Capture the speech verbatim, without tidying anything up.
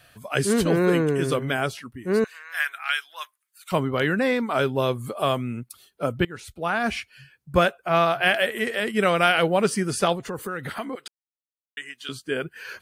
I still mm-hmm. think is a masterpiece. Mm-hmm. And I love Call Me By Your Name. I love um, uh, Bigger Splash. But, uh, I, I, you know, and I, I want to see the Salvatore Ferragamo he just did.